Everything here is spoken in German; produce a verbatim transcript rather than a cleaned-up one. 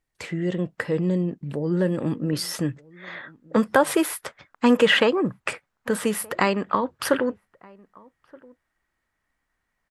Türen können, wollen und müssen. Und das ist ein Geschenk. Das ist ein absolut